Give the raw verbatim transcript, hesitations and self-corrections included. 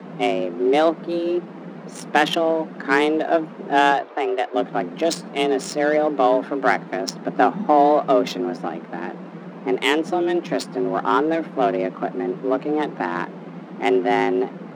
a milky, special kind of uh, thing that looked like just in a cereal bowl for breakfast, but the whole ocean was like that. And Anselm and Tristan were on their floaty equipment looking at that, and then